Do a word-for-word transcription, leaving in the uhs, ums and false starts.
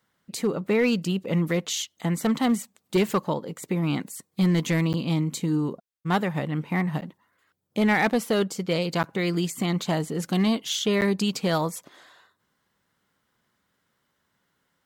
to a very deep and rich and sometimes difficult experience in the journey into motherhood and parenthood. In our episode today, Doctor Elise Sanchez is going to share details